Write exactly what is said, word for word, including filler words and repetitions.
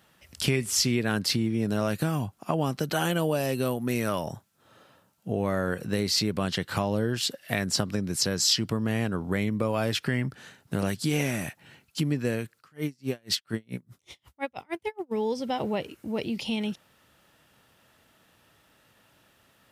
kids see it on T V and they're like, oh, I want the Dino Egg oatmeal. Or they see a bunch of colors and something that says Superman or rainbow ice cream. They're like, yeah, give me the crazy ice cream. Right, but aren't there rules about what, what you can and